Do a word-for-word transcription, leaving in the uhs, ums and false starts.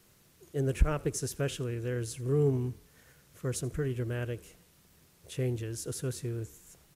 in the tropics especially, there's room for some pretty dramatic changes associated with